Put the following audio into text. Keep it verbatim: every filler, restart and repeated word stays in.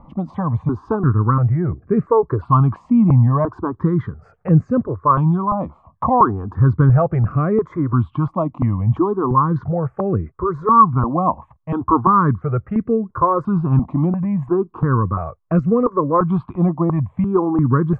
Management services centered around you. They focus on exceeding your expectations and simplifying your life. Corient has been helping high achievers just like you enjoy their lives more fully, preserve their wealth, and provide for the people, causes, and communities they care about. As one of the largest integrated fee-only registered